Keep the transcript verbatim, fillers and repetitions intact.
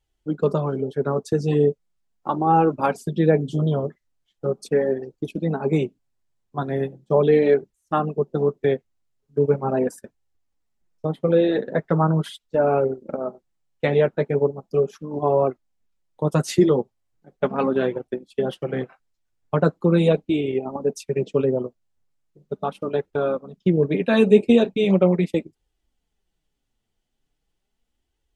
অভিজ্ঞতা হইলো সেটা হচ্ছে যে আমার ভার্সিটির এক জুনিয়র হচ্ছে কিছুদিন আগেই মানে জলে স্নান করতে করতে ডুবে মারা গেছে। তো আসলে একটা মানুষ যার ক্যারিয়ারটা কেবলমাত্র শুরু হওয়ার কথা ছিল একটা ভালো জায়গাতে, সে আসলে হঠাৎ করেই আর কি আমাদের ছেড়ে চলে গেল। এটা তো আসলে একটা মানে কি বলবো, এটা দেখেই আর কি মোটামুটি সে